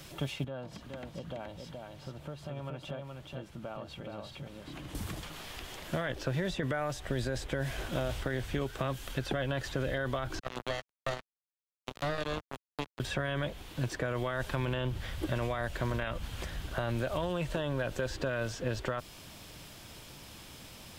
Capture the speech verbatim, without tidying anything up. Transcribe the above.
After she does, it dies. It dies. It dies. So the first thing so I'm going to check, check is the ballast resistor. resistor. All right, so here's your ballast resistor uh, for your fuel pump. It's right next to the air box on the left. Ceramic. It's got a wire coming in and a wire coming out. Um, the only thing that this does is drop